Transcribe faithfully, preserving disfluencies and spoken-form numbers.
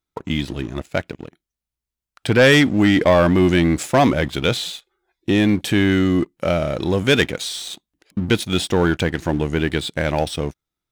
easily and effectively. Today we are moving from Exodus into uh, Leviticus. Bits of this story are taken from Leviticus and also